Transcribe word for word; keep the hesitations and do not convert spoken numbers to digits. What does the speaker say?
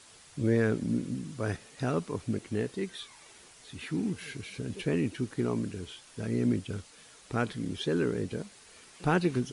where by help of magnetics, it's a huge, twenty-two kilometers diameter particle accelerator, particles